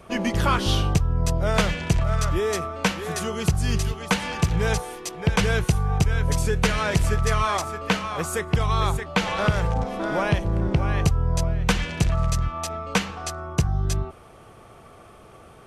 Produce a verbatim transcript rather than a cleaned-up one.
Ubi Crash, hein, yeah, futuristique, neuf, neuf, et cetera, et cetera, et secteur A, hein, ouais.